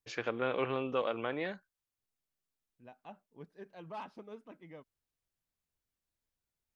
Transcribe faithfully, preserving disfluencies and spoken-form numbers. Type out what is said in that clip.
مش خلينا نقول هولندا والمانيا. لا، واتقل بقى عشان ناقص لك اجابه.